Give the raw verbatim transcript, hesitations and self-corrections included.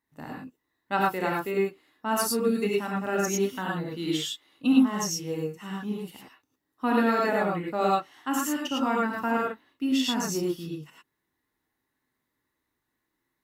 رفته رفته پس حدود کمتر از یک قرن پیش این قضیه تغییر کرد. حالا در آمریکا از هر چهار نفر بیش از یکی